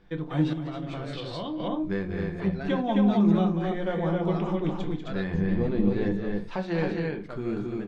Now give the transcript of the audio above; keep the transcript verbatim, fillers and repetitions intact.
에도 관심이 많으셔서 국경 없는 음악회라고 하는 것도 하고 있죠. 네, 이거는 이제 사실 그